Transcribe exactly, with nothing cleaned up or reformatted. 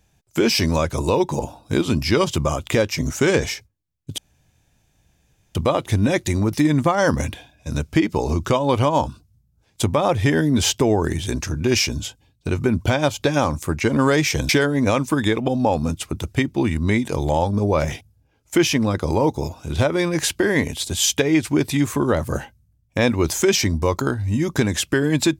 Fishing like a local isn't just about catching fish. It's about connecting with the environment and the people who call it home. It's about hearing the stories and traditions that have been passed down for generations, sharing unforgettable moments with the people you meet along the way. Fishing like a local is having an experience that stays with you forever. And with Fishing Booker, you can experience it